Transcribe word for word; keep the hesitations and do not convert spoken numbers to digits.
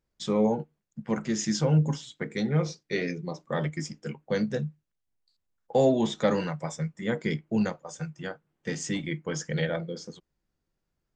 So, porque si son cursos pequeños, es más probable que sí te lo cuenten. O buscar una pasantía, que una pasantía te sigue pues generando esas.